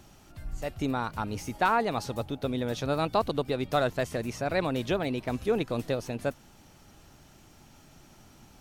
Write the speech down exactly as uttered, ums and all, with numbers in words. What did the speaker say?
Settima a Miss Italia, ma soprattutto millenovecentottantotto, doppia vittoria al Festival di Sanremo nei giovani, nei campioni con Teo Senza